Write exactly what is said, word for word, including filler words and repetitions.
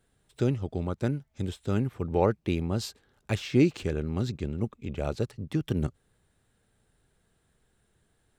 تہنٛدِ حکومتن ہندوستٲنۍ فٹ بال ٹیمس ایشیٲیی کھیلن منٛز گنٛدنُک اجازت دیُت نہٕ۔